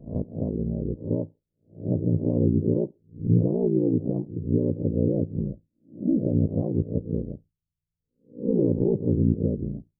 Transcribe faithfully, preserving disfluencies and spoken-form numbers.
отправленное лицо, как слава ветерок, не давал его лучам сделать прозрачнее, и заметал высоко. Все было просто замечательно.